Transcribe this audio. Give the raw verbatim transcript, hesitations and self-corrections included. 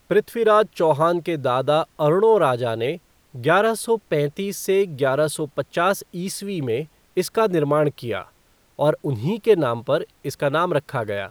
पृथ्वीराज चौहान के दादा अर्णोराजा ने ग्यारह सौ पैंतीस से ग्यारह सौ पचास ईस्वी में इसका निर्माण किया और उन्हीं के नाम पर इसका नाम रखा गया।